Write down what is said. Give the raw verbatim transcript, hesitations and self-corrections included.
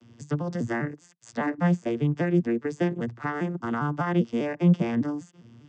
Simple desserts. Start by saving thirty-three percent with Prime on all body care and candles.